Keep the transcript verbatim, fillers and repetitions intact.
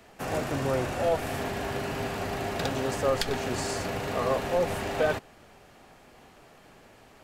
Open brake off. Engine start switches are off. Back